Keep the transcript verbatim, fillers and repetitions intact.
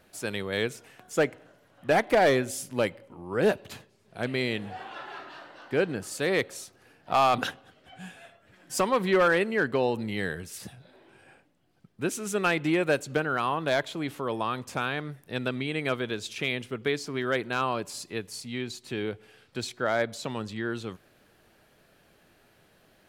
anyways. It's like, that guy is, like, ripped. I mean, goodness sakes. Um, some of you are in your golden years. This is an idea that's been around actually for a long time, and the meaning of it has changed, but basically right now it's it's used to describe someone's years of